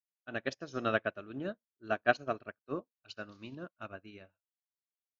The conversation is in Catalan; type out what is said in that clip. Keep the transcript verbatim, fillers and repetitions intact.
En aquesta zona de Catalunya, la casa del rector es denomina abadia.